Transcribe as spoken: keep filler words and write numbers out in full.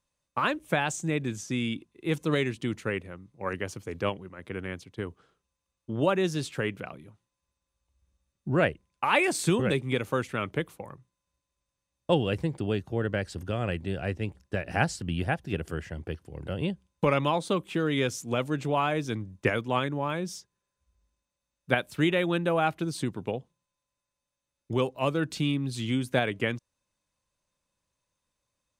I'm fascinated to see if the Raiders do trade him, or I guess if they don't, we might get an answer too. What is his trade value? Right. I assume right. they can get a first-round pick for him. Oh, I think the way quarterbacks have gone, I do. I think that has to be. You have to get a first-round pick for him, don't you? But I'm also curious, leverage-wise and deadline-wise, that three-day window after the Super Bowl, will other teams use that against